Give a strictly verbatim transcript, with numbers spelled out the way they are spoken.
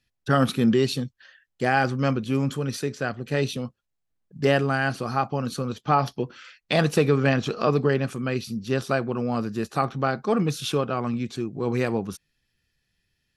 terms, conditions. Guys, remember June twenty-sixth application deadline, so hop on as soon as possible. And to take advantage of other great information, just like what the ones I just talked about, go to Mister Short Dollar on YouTube, where we have over